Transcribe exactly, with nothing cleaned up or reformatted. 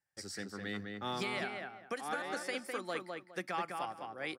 It's the same for me. Um, yeah, but it's not the same for like, like The Godfather, right?